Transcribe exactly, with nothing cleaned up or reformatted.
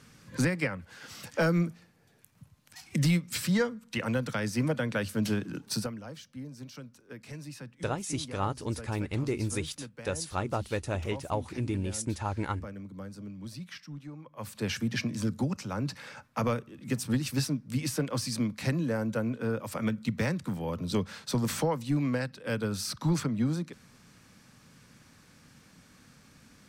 Sehr gern. Ähm, Die vier, die anderen drei sehen wir dann gleich, wenn sie zusammen live spielen, sind schon, äh, kennen sich seit über dreißig Grad und kein Ende in Sicht. Das Freibadwetter hält auch in den nächsten Tagen an. Bei einem gemeinsamen Musikstudium auf der schwedischen Insel Gotland. Aber jetzt will ich wissen, wie ist denn aus diesem Kennenlernen dann äh, auf einmal die Band geworden? So, so the four of you met at a school for music.